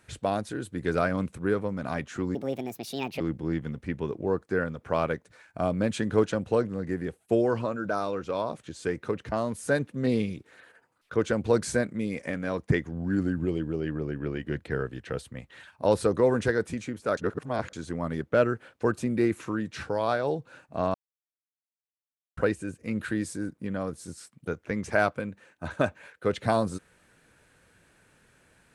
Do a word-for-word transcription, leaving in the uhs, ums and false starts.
sponsors because I own three of them and I truly believe in this machine. I truly believe in the people that work there and the product. Uh, mention Coach Unplugged and they'll give you four hundred dollars off. Just say Coach Collins sent me. Coach Unplugged sent me, and they'll take really, really, really, really, really good care of you. Trust me. Also, go over and check out teach hoops dot com if you want to get better. fourteen day free trial. Uh, prices increases. You know, it's just that things happen. Coach Collins is